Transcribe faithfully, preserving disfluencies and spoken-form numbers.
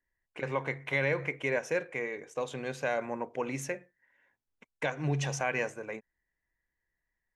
que es lo que creo que quiere hacer, que Estados Unidos se monopolice ca- muchas áreas de la